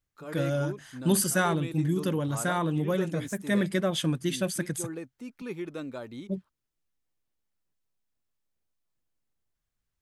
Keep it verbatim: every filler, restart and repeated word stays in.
آه، نص ساعة على الكمبيوتر ولا ساعة على الموبايل، انت محتاج تعمل كده علشان ما تلاقيش نفسك اتسحبت. ತಿಕ್ಲೆ ಹಿಡ್ದಂಗಾಡಿ